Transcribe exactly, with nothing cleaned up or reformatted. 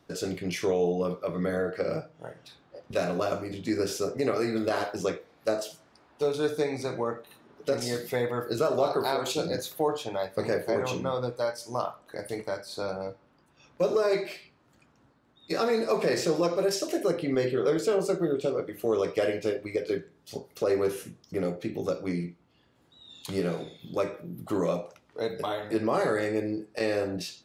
that's in control of, of America. Right. That allowed me to do this. You know, even that is like, that's... Those are things that work that's, in your favor. Is that luck or fortune? It's fortune, I think. Okay, fortune. I don't know that that's luck. I think that's... Uh, but like... Yeah, I mean, okay, so luck, but I still think like you make your... It sounds like we were talking about before, like getting to... We get to play with, you know, people that we, you know, like grew up admiring, admiring and... and